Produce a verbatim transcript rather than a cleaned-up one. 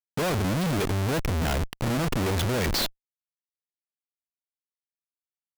Bud immediately recognized Pinocchio's voice.